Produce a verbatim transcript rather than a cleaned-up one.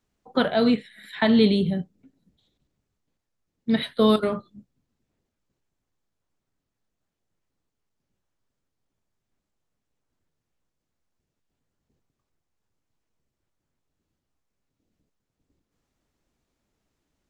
بفكر قوي في حل ليها. محتارة.